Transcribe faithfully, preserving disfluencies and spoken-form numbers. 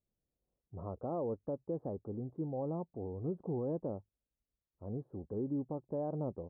म्हाका आवडटात त्या सायकलींचीं मोलां पळोवनूच घुंवळ येता आनी सूटय दिवपाक तयार ना तो.